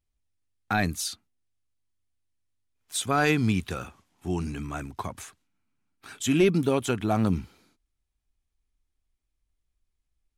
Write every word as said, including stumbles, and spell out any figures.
eins. Zwei Mieter wohnen in meinem Kopf. Sie leben dort seit langem.